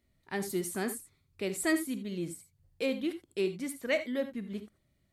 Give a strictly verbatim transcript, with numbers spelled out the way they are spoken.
en ce sens qu'elle sensibilise, éduque et distrait le public.